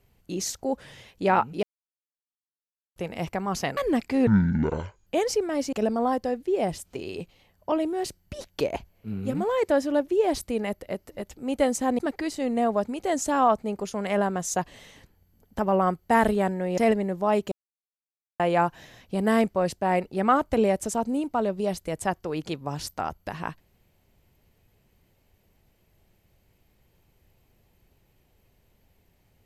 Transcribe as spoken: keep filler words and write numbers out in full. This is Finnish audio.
isku. Ja, mm. ja ehkä masen. Jännä kyllä. Ensimmäisiä, kelle mä laitoin viestiä, oli myös Pike. Mm. Ja mä laitoin sulle viestin, että et, et miten sä, mä kysyin neuvoa, että miten sä oot niinku sun elämässä tavallaan pärjännyt ja selvinnyt vaikeaa ja, ja näin poispäin. Ja mä ajattelin, että sä saat niin paljon viestiä, että sä et tuu ikin vastaa tähän.